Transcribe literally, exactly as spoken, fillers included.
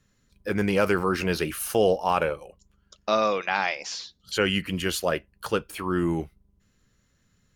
and then the other version is a full auto. Oh, nice. So you can just like clip through